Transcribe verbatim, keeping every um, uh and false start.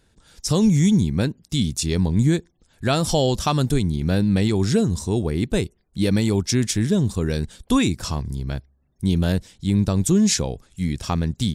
曾与你们缔结盟约，然后他们对你们没有任何违背，也没有支持任何人对抗你们，你们应当遵守与他们缔